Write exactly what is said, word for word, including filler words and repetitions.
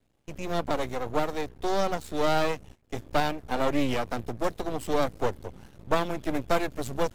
para que resguarde todas las ciudades que están a la orilla, tanto puerto como ciudades puerto. Vamos a incrementar el presupuesto